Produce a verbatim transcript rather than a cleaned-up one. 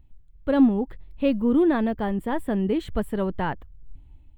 प्रमुख हे गुरु नानकांचा संदेश पसरवतात.